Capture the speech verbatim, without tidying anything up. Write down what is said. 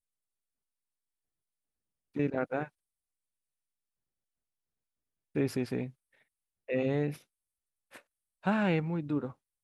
Sí, la verdad. Sí, sí, sí. Es, ah, es muy duro.